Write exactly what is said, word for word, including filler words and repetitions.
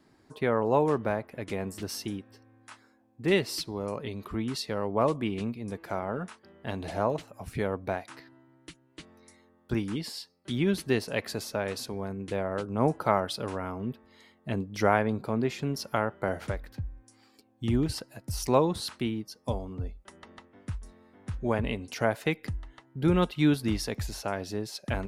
your lower back against the seat. This will increase your well-being in the car and health of your back. Please use this exercise when there are no cars around and driving conditions are perfect. Use at slow speeds only. When in traffic, do not use these exercises and